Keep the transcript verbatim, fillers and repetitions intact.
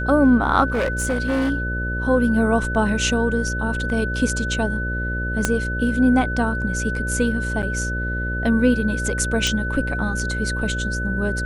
"Oh, Margaret," said he, holding her off by her shoulders after they had kissed each other, as if even in that darkness he could see her face and read in its expression a quicker answer to his questions than words